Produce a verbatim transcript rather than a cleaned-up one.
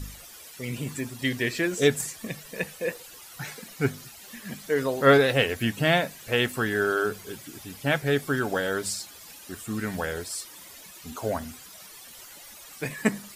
we need to do dishes. It's there's a or, hey, if you can't pay for your if you can't pay for your wares, your food and wares, in coin.